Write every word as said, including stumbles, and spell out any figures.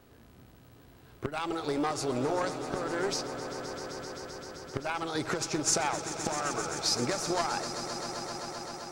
Predominantly Muslim north, herders. Predominantly Christian south, farmers. And guess what?